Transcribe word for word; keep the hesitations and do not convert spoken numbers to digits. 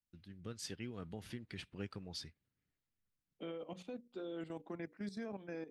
d'une bonne série ou un bon film que je pourrais commencer? Euh, en fait, euh, j'en connais plusieurs, mais